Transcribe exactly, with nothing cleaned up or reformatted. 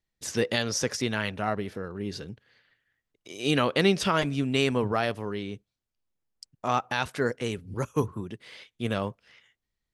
It's the M sixty-nine Derby for a reason. You know, anytime you name a rivalry uh, after a road, you know,